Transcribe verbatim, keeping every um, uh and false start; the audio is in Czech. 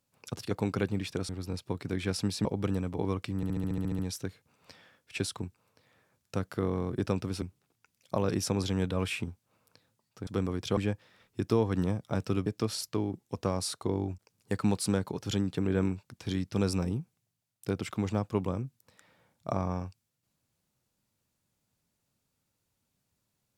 A teďka konkrétně, když teda jsou různé spolky, takže já si myslím o Brně nebo o velkých mě, mě, mě, mě, městech v Česku, tak uh, je tam to vysvětlení. Ale i samozřejmě další. Tak se budeme bavit třeba, že je to hodně a je to době to s tou otázkou, jak moc jsme jako otevření těm lidem, kteří to neznají. To je trošku možná problém. A